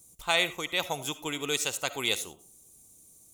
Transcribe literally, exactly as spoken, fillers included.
ঠাইৰ সৈতে সংযোগ কৰিবলৈ চেষ্টা কৰি আছোঁ।